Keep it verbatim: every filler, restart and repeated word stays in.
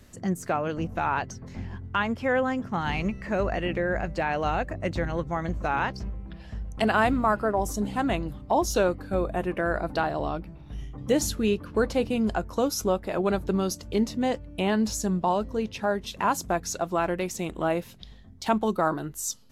and scholarly thought. I'm Caroline Klein, co-editor of Dialogue, a journal of Mormon thought. And I'm Margaret Olson Hemming, also co-editor of Dialogue. This week, we're taking a close look at one of the most intimate and symbolically charged aspects of Latter-day Saint life, temple garments.